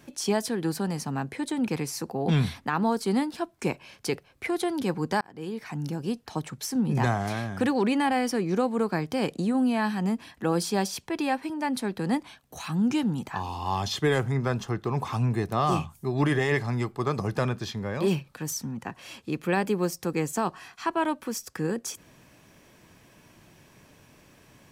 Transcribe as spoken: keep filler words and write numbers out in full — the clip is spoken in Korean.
지하철 노선에서만 표준계를 쓰고 음. 나머지는 협계, 즉 표준계보다 레일 간격이 더 좁습니다. 네. 그리고 우리나라에서 유럽으로 갈 때 이용해야 하는 러시아 시베리아 횡단철도는 광궤입니다. 아, 시베리아 횡단철도는 광궤다? 예. 우리 레일 간격보다 넓다는 뜻인가요? 예, 그렇습니다. 이 블라디보스톡에서 하바로프스크